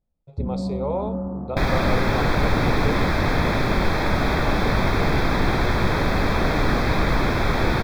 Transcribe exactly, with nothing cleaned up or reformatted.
de Maceió, da